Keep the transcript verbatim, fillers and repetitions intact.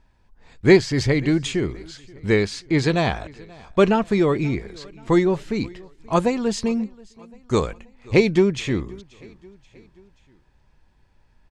This is Hey Dude Shoes. This is an ad, but not for your ears, for your feet. Are they listening? Good. Hey Dude Shoes.